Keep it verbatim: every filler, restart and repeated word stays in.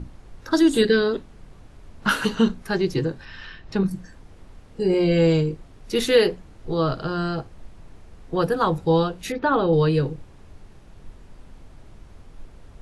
他就觉得，他就觉得这么对，就是我呃，我的老婆知道了我有